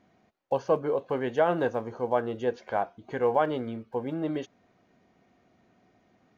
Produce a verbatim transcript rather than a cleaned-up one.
Osoby odpowiedzialne za wychowanie dziecka i kierowanie nim powinny mieć